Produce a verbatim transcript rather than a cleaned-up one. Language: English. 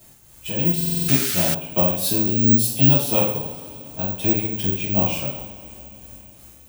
James is picked out by Celine's inner circle and taken to Genosha.